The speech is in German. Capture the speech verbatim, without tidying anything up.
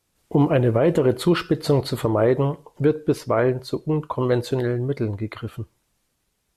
Um eine weitere Zuspitzung zu vermeiden, wird bisweilen zu unkonventionellen Mitteln gegriffen.